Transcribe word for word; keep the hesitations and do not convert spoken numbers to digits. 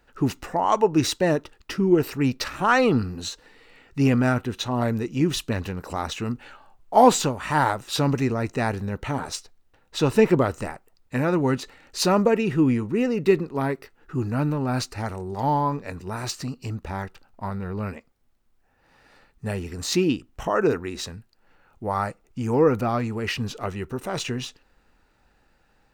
who've probably spent two or three times the amount of time that you've spent in a classroom also have somebody like that in their past. So think about that. In other words, somebody who you really didn't like, who nonetheless had a long and lasting impact on their learning. Now you can see part of the reason why your evaluations of your professors